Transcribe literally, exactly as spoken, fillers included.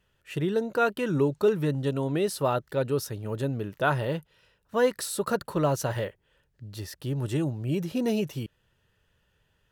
श्रीलंका के लोकल व्यंजनों में स्वाद का जो संयोजन मिलता है वह एक सुखद खुलासा है जिसकी मुझे उम्मीद ही नहीं थी।